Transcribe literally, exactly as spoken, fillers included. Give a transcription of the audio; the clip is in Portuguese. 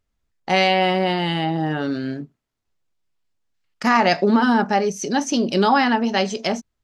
É, cara, uma parecida, assim, não é, na verdade, essa